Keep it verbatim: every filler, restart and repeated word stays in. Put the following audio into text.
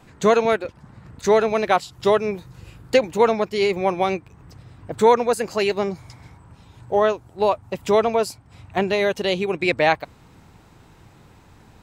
Jordan would, Jordan wouldn't have got, Jordan, Jordan would have even won one, if Jordan was in Cleveland, or look, if Jordan was in there today, he wouldn't be a backup.